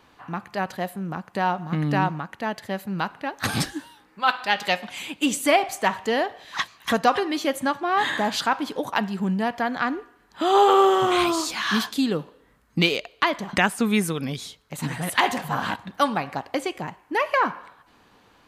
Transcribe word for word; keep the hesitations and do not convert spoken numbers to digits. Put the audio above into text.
Magda treffen, Magda, Magda, hm. Magda treffen, Magda, Magda treffen. Ich selbst dachte, verdoppel mich jetzt nochmal, da schraube ich auch an die hundert dann an. Oh, ja. Nicht Kilo. Nee, Alter. Das sowieso nicht. Jetzt habe ich mein Alter verraten. Oh mein Gott, ist egal. Naja.